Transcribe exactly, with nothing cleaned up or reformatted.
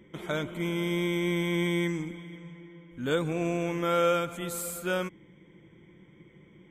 حكيم له ما في السماء